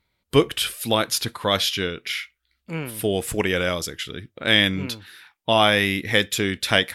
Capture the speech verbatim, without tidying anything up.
booked flights to Christchurch mm. for forty-eight hours, actually. And mm. I had to take